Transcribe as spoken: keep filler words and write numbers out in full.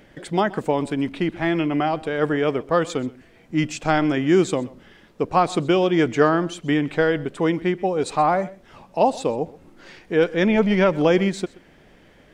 microphones and you keep handing them out to every other person each time they use them, the possibility of germs being carried between people is high. Also, any of you have ladies